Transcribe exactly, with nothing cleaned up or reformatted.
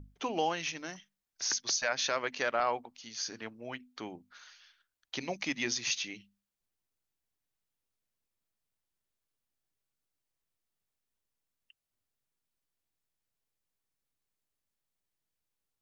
muito longe, né? Se você achava que era algo que seria muito, que nunca iria existir.